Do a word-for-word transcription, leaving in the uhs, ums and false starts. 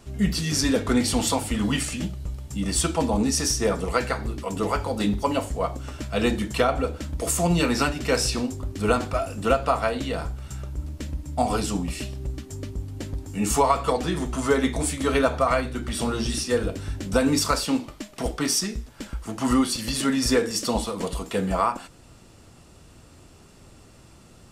Utilisez la connexion sans fil Wi-Fi. Il est cependant nécessaire de le raccorder une première fois à l'aide du câble pour fournir les indications de l'appareil en réseau Wi-Fi. Une fois raccordé, vous pouvez aller configurer l'appareil depuis son logiciel d'administration pour P C. Vous pouvez aussi visualiser à distance votre caméra.